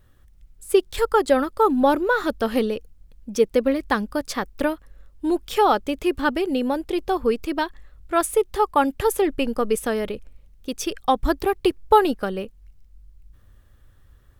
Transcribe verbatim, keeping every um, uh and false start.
ଶିକ୍ଷକ ଜଣକ ମର୍ମାହତ ହେଲେ, ଯେତେବେଳେ ତାଙ୍କ ଛାତ୍ର ମୁଖ୍ୟ ଅତିଥି ଭାବେ ନିମନ୍ତ୍ରିତ ହୋଇଥିବା ପ୍ରସିଦ୍ଧ କଣ୍ଠଶିଳ୍ପୀଙ୍କ ବିଷୟରେ କିଛି ଅଭଦ୍ର ଟିପ୍ପଣୀ କଲେ।